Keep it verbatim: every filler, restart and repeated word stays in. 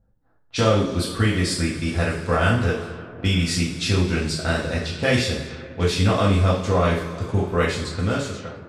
Joe was previously the head of brand at B B C Children's and Education, where she not only helped drive the corporation's commercial strategy,